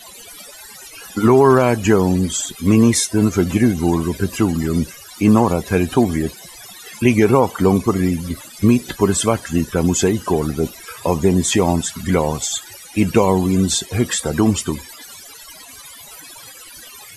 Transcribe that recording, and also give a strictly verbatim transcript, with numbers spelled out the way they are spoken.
Laura Jones, ministern för gruvor och petroleum i norra territoriet, ligger raklång på rygg mitt på det svartvita mosaikgolvet av venetianskt glas i Darwins högsta domstol.